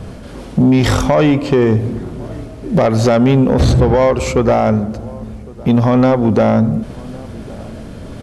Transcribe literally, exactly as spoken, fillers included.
میخهایی که بر زمین استوار شدند اینها نبودند؟